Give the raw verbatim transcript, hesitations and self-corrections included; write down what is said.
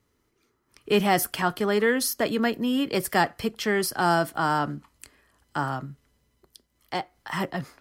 It has calculators that you might need. It's got pictures of, um, um, I, I,